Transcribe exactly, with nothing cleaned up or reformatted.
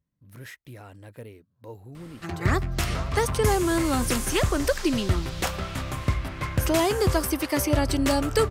Wristya nagare bahuni. Anak, tes Cileman langsung siap untuk diminum. Selain detoksifikasi racun dalam tubuh,